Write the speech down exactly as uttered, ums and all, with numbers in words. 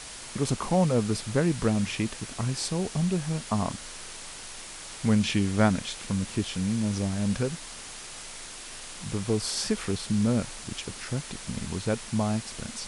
It was a corner of this very brown sheet that I saw under her arm, when she vanished from the kitchen as I entered. The vociferous mirth which attracted me was at my expense.